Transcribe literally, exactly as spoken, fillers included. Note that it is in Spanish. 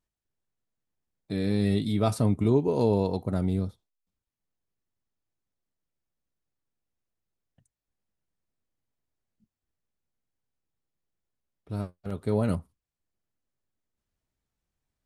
Eh, ¿y vas a un club o, o con amigos? Claro, qué bueno.